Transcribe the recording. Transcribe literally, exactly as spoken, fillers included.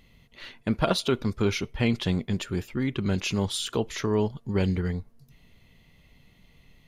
Impasto can push a painting into a three-dimensional sculptural rendering.